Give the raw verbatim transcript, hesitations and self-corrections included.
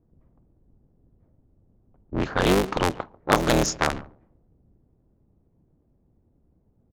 Михаил Круг, Афганистан.